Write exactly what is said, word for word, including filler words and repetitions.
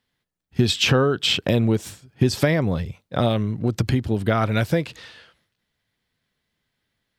his church and with his family, um, with the people of God. And I think